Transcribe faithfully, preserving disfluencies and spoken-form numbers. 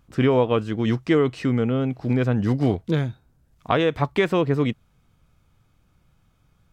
들여와가지고 육 개월 키우면은 국내산 유구. 네. 아예 밖에서 계속